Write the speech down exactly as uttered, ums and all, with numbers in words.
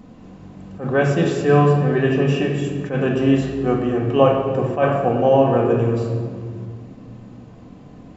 Aggressive sales and relationship strategies will be employed to fight for more revenues.